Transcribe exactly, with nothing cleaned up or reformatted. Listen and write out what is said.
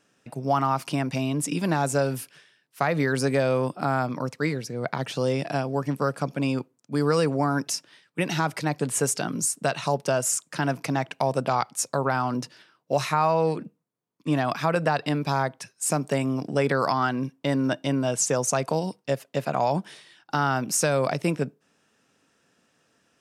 one-off campaigns, even as of five years ago, um, or three years ago, actually, uh, working for a company, we really weren't, we didn't have connected systems that helped us kind of connect all the dots around, well, how, you know, how did that impact something later on in the, in the sales cycle, if, if at all? Um, so I think that